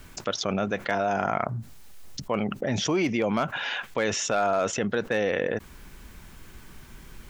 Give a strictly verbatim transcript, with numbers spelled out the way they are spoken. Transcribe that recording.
personas de cada, con, en su idioma, pues uh, siempre te